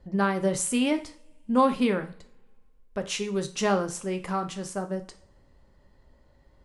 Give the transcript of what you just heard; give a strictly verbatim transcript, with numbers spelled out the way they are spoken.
neither see it nor hear it, but she was jealously conscious of it.